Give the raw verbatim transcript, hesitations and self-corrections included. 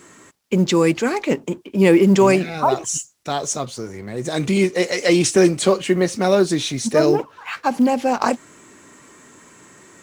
enjoy dragon, you know, enjoy yeah, that's, that's absolutely amazing. And do you are you still in touch with Miss Mellows? Is she still? Well, no, I've never. I've